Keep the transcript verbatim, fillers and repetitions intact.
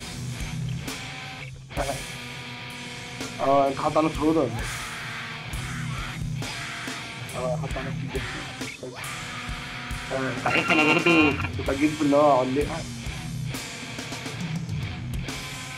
اه انت حاطط على فرودة ولا ايه؟ اه حاطط على فرودة. انت عارف انا برضه كنت بجيب اللي هو علقها